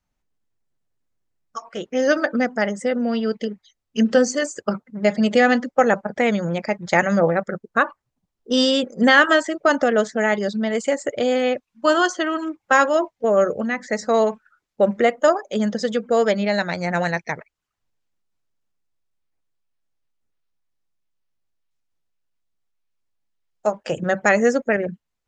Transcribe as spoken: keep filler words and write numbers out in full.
Ok, eso me me parece muy útil. Entonces, o- definitivamente por la parte de mi muñeca ya no me voy a preocupar. Y nada más en cuanto a los horarios, me decías, eh, ¿puedo hacer un pago por un acceso completo y entonces yo puedo venir en la mañana o en la tarde? Ok, me parece súper bien.